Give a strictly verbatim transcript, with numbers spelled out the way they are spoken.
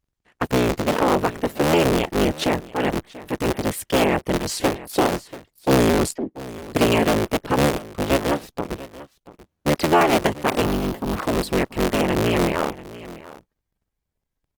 Att ni inte vill avvakta för länge med köparen för att inte riskera att den blir slutsåld och ni måste springa runt i panik på julafton. Men tyvärr är detta ingen information som jag kan dela med mig av.